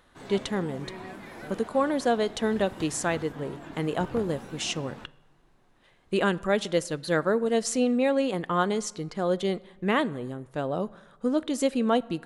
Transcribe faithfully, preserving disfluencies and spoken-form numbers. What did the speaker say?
determined, but the corners of it turned up decidedly, and the upper lip was short. The unprejudiced observer would have seen merely an honest, intelligent, manly young fellow who looked as if he might be